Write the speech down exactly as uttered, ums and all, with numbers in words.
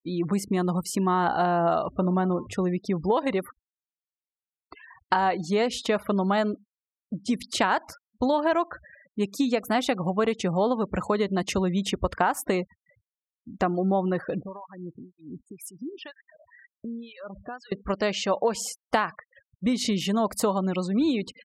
і висміяного всіма е, феномену чоловіків-блогерів, е, є ще феномен дівчат-блогерок, які, як знаєш, як говорячі голови, приходять на чоловічі подкасти, там умовних Джо Роганів і цих всіх інших, і розказують про те, що ось так, більшість жінок цього не розуміють,